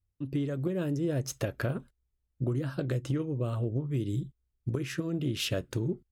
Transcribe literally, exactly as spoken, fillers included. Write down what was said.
Omupiira gw'erangi ya kitaka guri ahagati y'obubaaho bubiri bw'eshonda ishatu.